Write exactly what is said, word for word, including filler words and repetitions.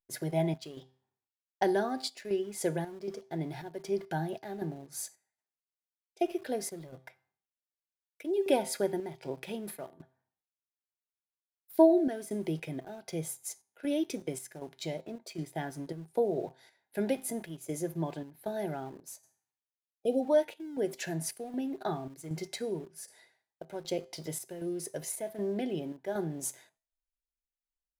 with energy. A large tree surrounded and inhabited by animals. Take a closer look. Can you guess where the metal came from? Four Mozambican artists created this sculpture in two thousand four from bits and pieces of modern firearms. They were working with transforming arms into tools, a project to dispose of seven million guns